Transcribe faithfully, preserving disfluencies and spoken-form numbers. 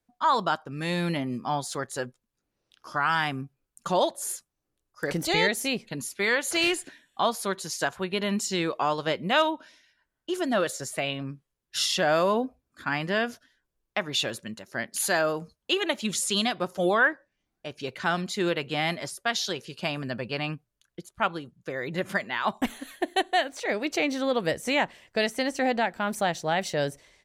all about the moon and all sorts of crime, cults, cryptids, conspiracy, conspiracies, all sorts of stuff. We get into all of it. No, even though it's the same show, kind of, every show's been different. So even if you've seen it before, if you come to it again, especially if you came in the beginning, it's probably very different now. That's true. We changed it a little bit. So yeah, go to sinisterhood.com slash live shows